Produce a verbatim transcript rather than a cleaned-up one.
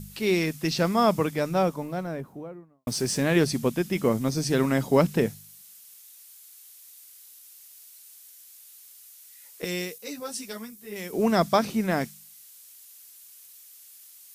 Que te llamaba porque andaba con ganas de jugar unos escenarios hipotéticos. No sé si alguna vez jugaste. Eh, es básicamente una página